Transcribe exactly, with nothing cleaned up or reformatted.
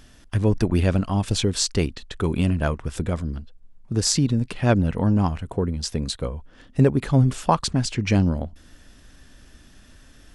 I vote that we have an officer of state to go in and out with the government, with a seat in the cabinet or not, according as things go, and that we call him Foxmaster General.